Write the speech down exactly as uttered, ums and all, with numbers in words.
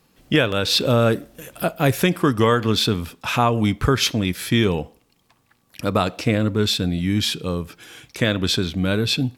Yeah, Les, uh, I think regardless of how we personally feel about cannabis and the use of cannabis as medicine,